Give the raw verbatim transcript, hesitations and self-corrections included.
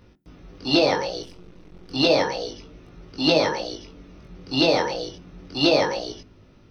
Laurel, Laurel, Laurel, Laurel, Laurel.